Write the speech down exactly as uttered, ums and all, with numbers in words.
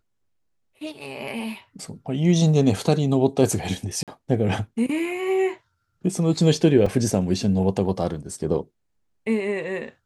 へえ。そう、これ友人でね、二人登ったやつがいるんですよ。だから、ええ。で、そのうちの一人は富士山も一緒に登ったことあるんですけど、ええ、ええ。